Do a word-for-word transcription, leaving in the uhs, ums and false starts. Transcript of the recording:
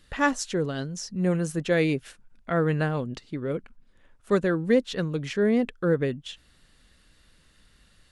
Pasture lands, known as the Jaif, are renowned, he wrote, for their rich and luxuriant herbage.